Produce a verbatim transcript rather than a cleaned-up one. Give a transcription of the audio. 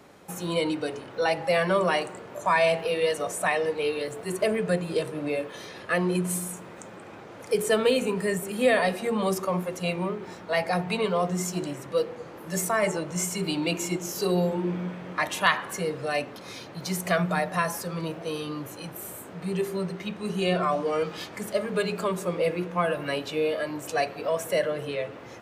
seeing anybody. Like, there are not like quiet areas or silent areas. There's everybody everywhere, and it's it's amazing because here I feel most comfortable. Like, I've been in all the cities, but the size of this city makes it so attractive. Like, you just can't bypass so many things. It's beautiful. The people here are warm because everybody comes from every part of Nigeria, and it's like we all settle here.